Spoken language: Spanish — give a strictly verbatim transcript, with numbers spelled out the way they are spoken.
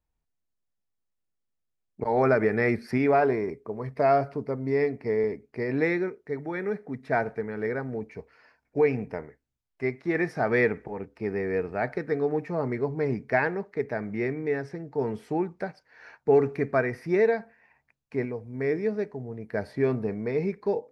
Hola, Vianey. Sí, vale. ¿Cómo estás tú también? Qué, qué, alegro- qué bueno escucharte, me alegra mucho. Cuéntame, ¿qué quieres saber? Porque de verdad que tengo muchos amigos mexicanos que también me hacen consultas porque pareciera que los medios de comunicación de México